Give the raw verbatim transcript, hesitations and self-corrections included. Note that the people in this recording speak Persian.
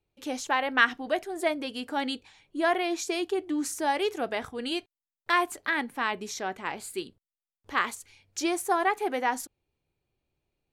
کشور محبوبتون زندگی کنید یا رشته‌ای که دوست دارید رو بخونید، قطعاً فردی شاد هستید. پس جسارت به دست